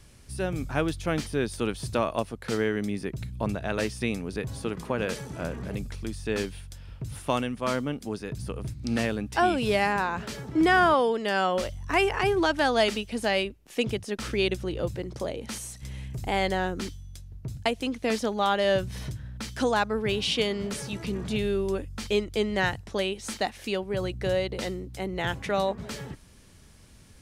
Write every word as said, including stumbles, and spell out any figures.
Um, how was trying to sort of start off a career in music on the L A scene? Was it sort of quite a, a an inclusive, fun environment? Was it sort of nail and teeth? Oh yeah, no, no. I I love L A because I think it's a creatively open place, and um, I think there's a lot of collaborations you can do in in that place that feel really good and and natural.